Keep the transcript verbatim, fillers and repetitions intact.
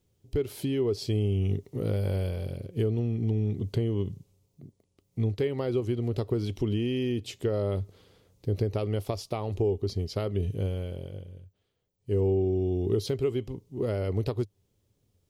perfil, assim, é, eu não, não tenho não tenho mais ouvido muita coisa de política, tenho tentado me afastar um pouco, assim, sabe? É, eu, eu sempre ouvi é, muita coisa